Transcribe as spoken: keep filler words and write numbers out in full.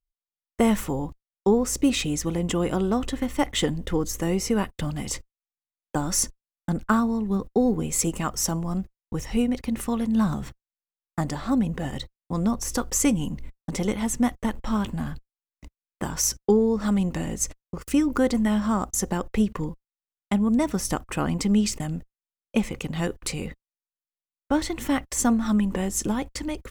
Therefore, all species will enjoy a lot of affection towards those who act on it. Thus, an owl will always seek out someone with whom it can fall in love, and a hummingbird will not stop singing until it has met that partner. Thus, all hummingbirds will feel good in their hearts about people and will never stop trying to meet them, if it can hope to. But in fact, some hummingbirds like to make